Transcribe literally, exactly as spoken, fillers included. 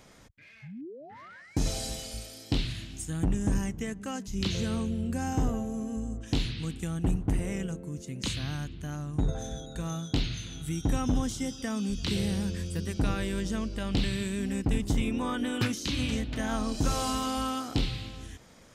giờ nữ hai tia có chỉ dòng gấu một cho ninh thế là cụ chỉnh xa tàu có vì có một chiếc tàu nữ tia giờ tia có yêu trong tàu nữ nữ từ chỉ muốn nữ lúc chiếc tàu có